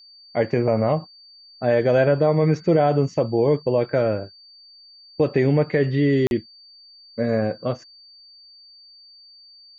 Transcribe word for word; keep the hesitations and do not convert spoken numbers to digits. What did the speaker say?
artesanal. Aí a galera dá uma misturada no sabor, coloca. Pô, tem uma que é de. É, nossa,